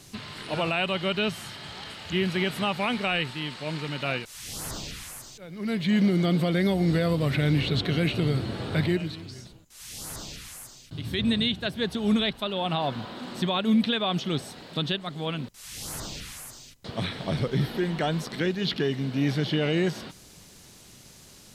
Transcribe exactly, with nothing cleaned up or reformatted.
Aber leider Gottes gehen sie jetzt nach Frankreich, die Bronzemedaille. Ein Unentschieden und dann Verlängerung wäre wahrscheinlich das gerechtere Ergebnis gewesen. Ich finde nicht, dass wir zu Unrecht verloren haben. Sie waren unclever am Schluss, sonst hätten wir gewonnen. Also ich bin ganz kritisch gegen diese Schiris.